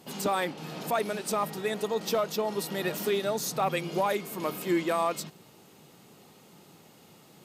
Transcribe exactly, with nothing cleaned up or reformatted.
Time, five minutes after the interval, Church almost made it three nil, stabbing wide from a few yards.